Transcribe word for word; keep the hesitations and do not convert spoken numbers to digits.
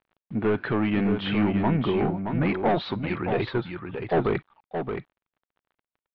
The Korean geomungo may also be related, albeit